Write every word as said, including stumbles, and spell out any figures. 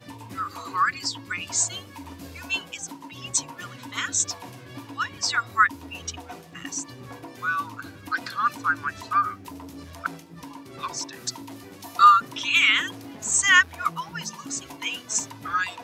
Your heart is racing? You mean it's beating really fast? Why is your heart beating really fast? Well, I can't find my phone. I lost it. Again? Seb, you're always losing things. I